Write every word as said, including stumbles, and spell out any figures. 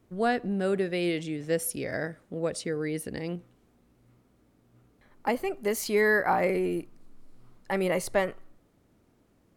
What motivated you this year? What's your reasoning? I think this year I, I mean, I spent